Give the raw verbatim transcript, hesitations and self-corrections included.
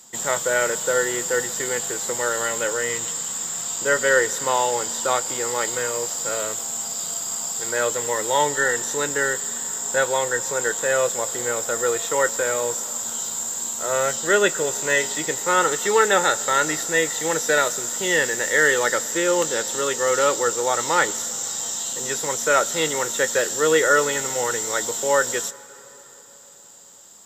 You top out at thirty, thirty-two inches, somewhere around that range. They're very small and stocky, unlike males. Uh, the males are more longer and slender. They have longer and slender tails, while females have really short tails. Uh, really cool snakes. You can find them. If you want to know how to find these snakes, you want to set out some tin in an area like a field that's really growed up where there's a lot of mice. And you just want to set out tin. You want to check that really early in the morning, like before it gets